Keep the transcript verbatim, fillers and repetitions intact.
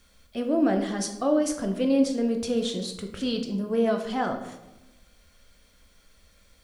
A woman has always convenient limitations to plead in the way of health.